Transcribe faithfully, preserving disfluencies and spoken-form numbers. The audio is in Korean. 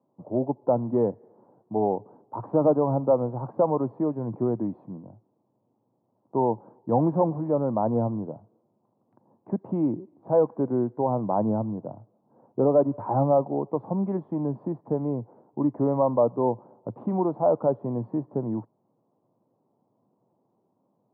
고급 단계 뭐 박사과정 한다면서 학사모를 씌워주는 교회도 있습니다. 또 영성 훈련을 많이 합니다. 큐티 사역들을 또한 많이 합니다. 여러 가지 다양하고 또 섬길 수 있는 시스템이 우리 교회만 봐도 팀으로 사역할 수 있는 시스템이